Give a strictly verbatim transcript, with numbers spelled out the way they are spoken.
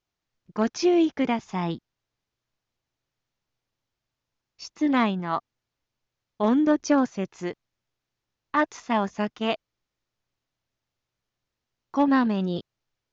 ご注意ください。室内の温度調節、暑さを避け、こまめに